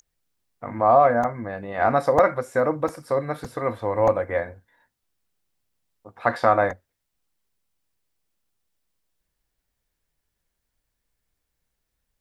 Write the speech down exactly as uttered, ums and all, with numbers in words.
ما اه يا عم، يعني انا اصورك بس يا رب بس تصور نفس الصوره اللي بصورها لك يعني. ما تضحكش عليا.